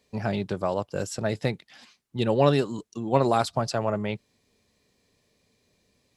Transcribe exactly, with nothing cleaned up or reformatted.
how you develop this. And I think, you know, one of the one of the last points I want to make